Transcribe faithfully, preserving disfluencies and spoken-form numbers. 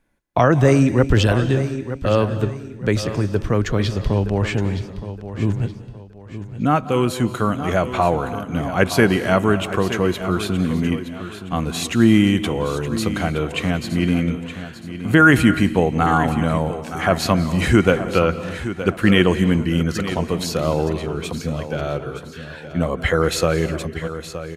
Are they representative of the basically the pro-choice or the pro-abortion movement? Not those who currently have power in it, no. I'd say the average pro-choice person you meet on the street or in some kind of chance meeting, very few people now know, have some view that the, the prenatal human being is a clump of cells or something like that, or, you know, a parasite or something.